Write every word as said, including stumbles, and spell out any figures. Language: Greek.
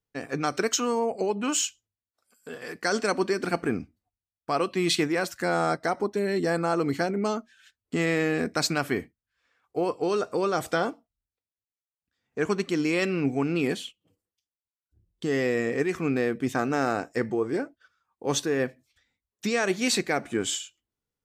ε, να τρέξω όντως ε, καλύτερα από ό,τι έτρεχα πριν. Παρότι σχεδιάστηκα κάποτε για ένα άλλο μηχάνημα και τα συναφή. Ό, όλα, όλα αυτά έρχονται και λιένουν γωνίες και ρίχνουν πιθανά εμπόδια, ώστε τι αργήσει κάποιος